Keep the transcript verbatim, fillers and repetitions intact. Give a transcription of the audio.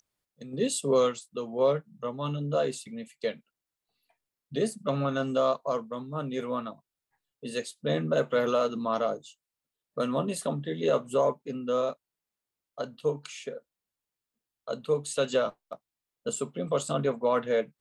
In this verse, the word Brahmananda is significant. This Brahmananda or Brahma Nirvana is explained by Prahlad Maharaj. When one is completely absorbed in the Adhoksha, Adhoksaja, the Supreme Personality of Godhead,